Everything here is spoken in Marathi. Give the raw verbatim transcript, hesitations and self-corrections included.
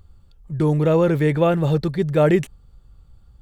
डोंगरावर वेगवान वाहतुकीत गाडी